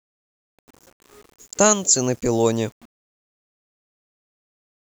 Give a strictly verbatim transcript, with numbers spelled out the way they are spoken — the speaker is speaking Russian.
танцы на пилоне